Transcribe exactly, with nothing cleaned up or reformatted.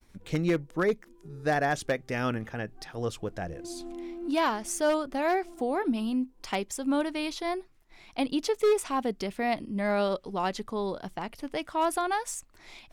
Can you break that aspect down and kind of tell us what that is? Yeah, so there are four main types of motivation, and each of these have a different neurological effect that they cause on us.